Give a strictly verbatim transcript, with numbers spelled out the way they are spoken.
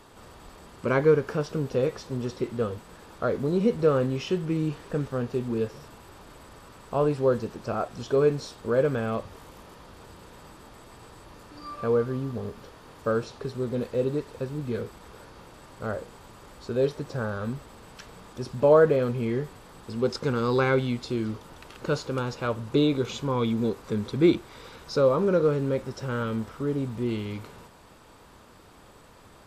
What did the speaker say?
But I go to custom text and just hit done. Alright, when you hit done, you should be confronted with all these words at the top. Just go ahead and spread them out however you want first, because we're going to edit it as we go. Alright, so there's the time. This bar down here is what's going to allow you to customize how big or small you want them to be. So I'm going to go ahead and make the time pretty big.